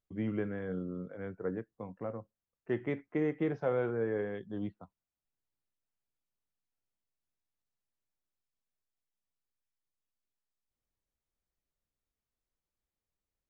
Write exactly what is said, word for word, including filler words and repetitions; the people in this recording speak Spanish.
audible en el, en el trayecto, claro. ¿Qué, qué, qué quieres saber de, de Ibiza?